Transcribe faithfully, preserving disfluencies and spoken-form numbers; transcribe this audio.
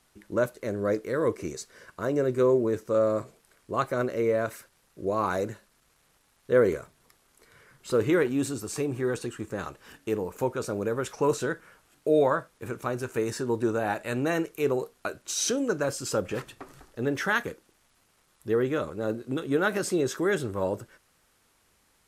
left and right arrow keys. I'm going to go with uh, lock on A F wide. There we go. So here it uses the same heuristics we found. It'll focus on whatever's closer, or if it finds a face, it'll do that, and then it'll assume that that's the subject, and then track it. There we go. Now, no, you're not going to see any squares involved.